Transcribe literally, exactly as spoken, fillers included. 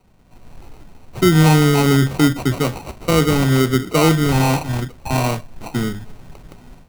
Two long-running features are Fergo and River, Goldeneye and R Q.